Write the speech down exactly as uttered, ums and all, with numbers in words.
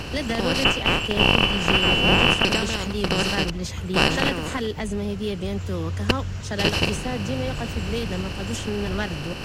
لا ضروري تيعطي كل شيء الحليب والصغار بلاش حليب ان شاء الله تتحل الازمه هذه بيانتو كها ان شاء الله. الاقتصاد ديما يقف في بلادنا ما نقعدوش نوردوا.